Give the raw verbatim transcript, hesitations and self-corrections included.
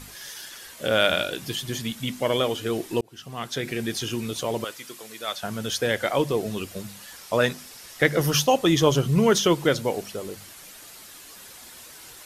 Uh, dus dus die, die parallel is heel logisch gemaakt. Zeker in dit seizoen dat ze allebei titelkandidaat zijn met een sterke auto onder de kont. Alleen, kijk, een Verstappen die zal zich nooit zo kwetsbaar opstellen.